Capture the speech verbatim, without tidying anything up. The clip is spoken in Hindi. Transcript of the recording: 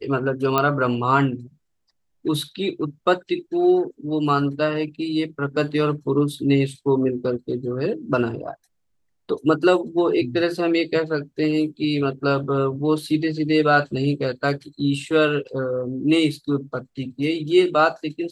मतलब जो हमारा ब्रह्मांड, उसकी उत्पत्ति को वो मानता है कि ये प्रकृति और पुरुष ने इसको मिलकर के जो है बनाया है। तो मतलब वो एक तरह से हम ये कह सकते हैं कि मतलब वो सीधे सीधे बात नहीं कहता कि ईश्वर अ, ने इसकी उत्पत्ति की है, ये बात लेकिन